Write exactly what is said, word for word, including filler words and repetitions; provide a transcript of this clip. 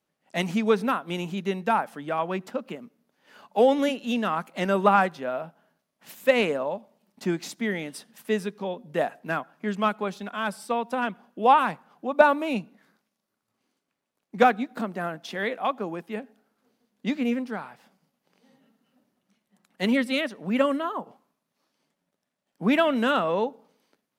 And he was not, meaning he didn't die, for Yahweh took him. Only Enoch and Elijah fail to experience physical death. Now, here's my question. I ask this all the time. Why? What about me? God, you can come down in a chariot. I'll go with you. You can even drive. And here's the answer. We don't know. We don't know